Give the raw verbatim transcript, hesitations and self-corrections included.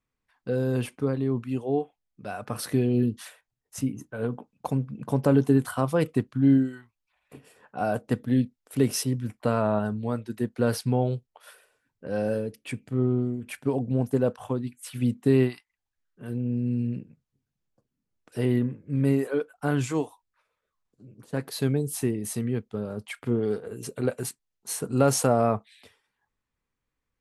Heu, je peux aller au bureau, bah, parce que si, heu, quand quand tu as le télétravail, tu es plus, ah, tu es plus flexible, tu as moins de déplacements, heu, tu peux tu peux augmenter la productivité, hem et mais, heu, un jour, chaque semaine, c'est c'est mieux, bah, tu peux, heu, là là ça